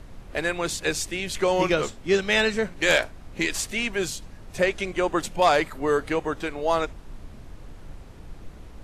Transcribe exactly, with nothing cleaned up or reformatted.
And then was, as Steve's going. He goes, you the manager? Yeah. He, Steve is taking Gilbert's bike where Gilbert didn't want it